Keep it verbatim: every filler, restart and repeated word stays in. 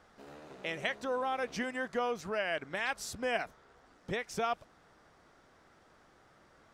And Hector Arana Junior goes red. Matt Smith picks up